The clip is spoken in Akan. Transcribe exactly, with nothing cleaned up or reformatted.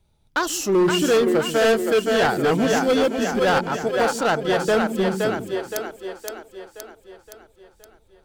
Aso nhwiren fɛfɛɛfɛ bi a n'ahosuo yɛ bibire a akokɔ sradeɛ dam fiɛnsɛm.